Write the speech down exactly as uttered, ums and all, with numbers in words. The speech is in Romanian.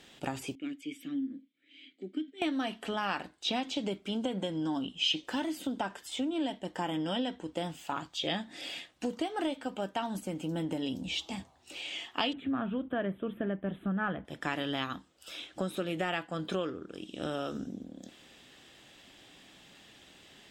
asupra situației sau nu. Cu cât nu e mai clar ceea ce depinde de noi și care sunt acțiunile pe care noi le putem face, putem recăpăta un sentiment de liniște. Aici mă ajută resursele personale pe care le am, consolidarea controlului,